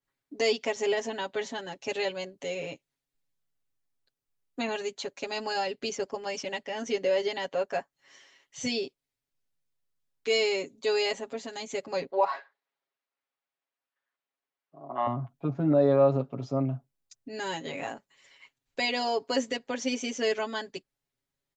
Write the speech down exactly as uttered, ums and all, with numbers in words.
dedicárselas a una persona que realmente, mejor dicho, que me mueva el piso, como dice una canción de vallenato acá. Sí, que yo vea a esa persona y sea como, ¡guau! Ah, entonces no ha llegado esa persona. No ha llegado. Pero pues de por sí sí soy romántica.